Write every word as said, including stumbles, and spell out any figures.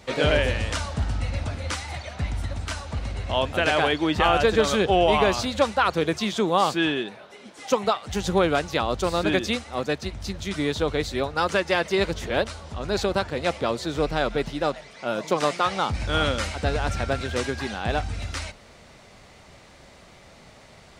对。好，我们再来回顾一下，这就是一个膝撞大腿的技术啊。是。 撞到就是会软脚，撞到那个筋哦，在近近距离的时候可以使用，然后再加接个拳哦，那时候他可能要表示说他有被踢到呃撞到裆啊，嗯，啊，但是啊裁判这时候就进来了。